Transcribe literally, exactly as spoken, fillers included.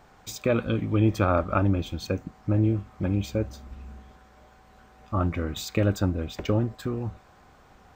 We need to have animation set menu, menu set. Under skeleton there's joint tool.